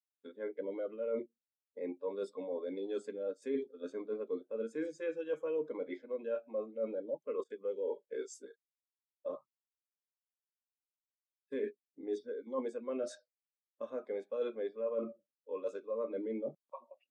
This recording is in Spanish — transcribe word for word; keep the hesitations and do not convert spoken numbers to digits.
decían que no me hablaran. Entonces, como de niños era así, relación tensa con mis padres. Sí, sí, sí, eso ya fue algo que me dijeron ya más grande, ¿no? Pero sí, luego, este... Ah, sí, mis, eh, no, mis hermanas. Ajá, que mis padres me aislaban o las aislaban de mí, ¿no?